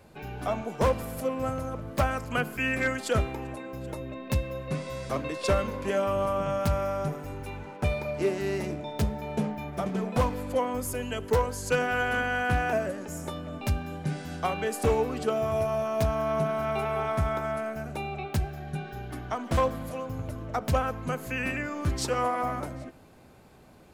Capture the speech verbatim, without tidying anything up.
I'm hopeful about my future. I'm a champion. Yeah. I'm a workforce in the process. I'm a soldier. I'm hopeful about my future.